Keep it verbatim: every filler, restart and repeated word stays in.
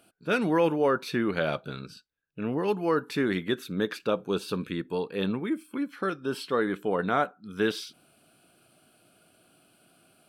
Then World War Two happens. In World War Two, he gets mixed up with some people, and we've we've heard this story before. Not this